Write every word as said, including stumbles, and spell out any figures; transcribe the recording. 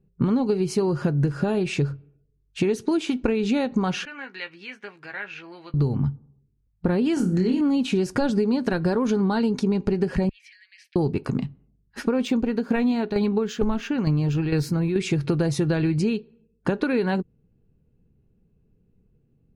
Много веселых отдыхающих. Через площадь проезжают машины для въезда в гараж жилого дома. Проезд длинный, через каждый метр огорожен маленькими предохранительными столбиками. Впрочем, предохраняют они больше машины, нежели снующих туда-сюда людей, которые иногда